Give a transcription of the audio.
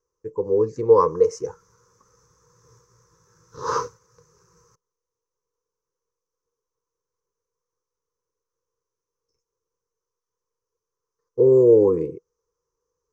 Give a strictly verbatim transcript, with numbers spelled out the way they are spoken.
Y como último, Amnesia. Uy,